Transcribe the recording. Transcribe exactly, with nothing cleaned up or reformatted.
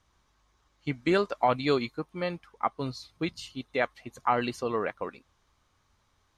He built audio equipment upon which he taped his early solo recordings.